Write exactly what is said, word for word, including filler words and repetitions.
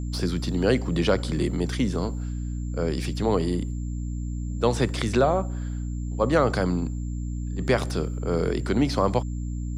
ces outils numériques, ou déjà qu'ils les maîtrisent. Hein. Euh, effectivement, et dans cette crise-là, on voit bien quand même les pertes euh, économiques sont importantes.